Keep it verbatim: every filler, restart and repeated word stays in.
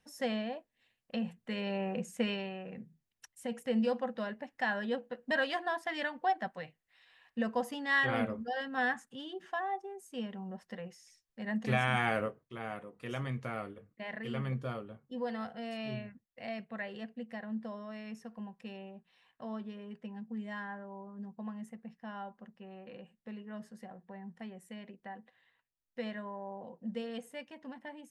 se, este, se, se extendió por todo el pescado. Ellos, pe- pero ellos no se dieron cuenta, pues. Lo cocinaron y todo Claro, lo demás y fallecieron los tres. Eran tres. claro, claro. Qué lamentable, qué Terrible. lamentable. Y bueno, eh, Sí. eh, por ahí explicaron todo eso, como que, oye, tengan cuidado, no coman ese pescado porque es peligroso, o sea, pueden fallecer y tal. Pero de ese que tú me estás